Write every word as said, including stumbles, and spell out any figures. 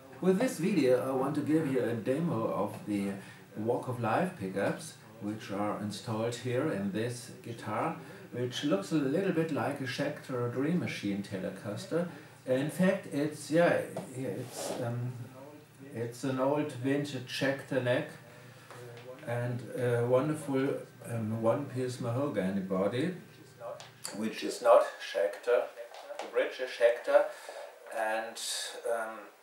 With this video I want to give you a demo of the Walk of Life pickups which are installed here in this guitar, which looks a little bit like a Schecter Dream Machine Telecaster. In fact, it's yeah, it's um, it's an old vintage Schecter neck and a wonderful um, one-piece mahogany body, which is not Schecter. The bridge is Schecter, and um,